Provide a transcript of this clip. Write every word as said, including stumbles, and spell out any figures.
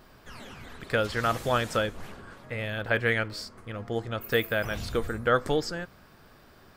because you're not a flying type, and Hydreigion's, you know, bulky enough to take that, and I just go for the Dark Pulse in.